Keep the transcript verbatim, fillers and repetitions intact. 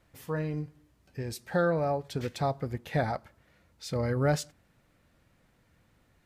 The frame is parallel to the top of the cap, so I rest